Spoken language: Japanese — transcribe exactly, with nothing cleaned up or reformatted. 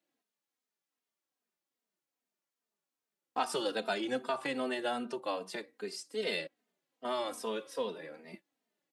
あ、そうだ。だから犬カフェの値段とかをチェックして、うん、そう、そうだよね。